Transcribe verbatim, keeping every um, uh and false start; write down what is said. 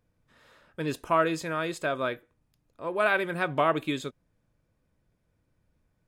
I mean, there's parties, you know, I used to have like, oh, why not even have barbecues with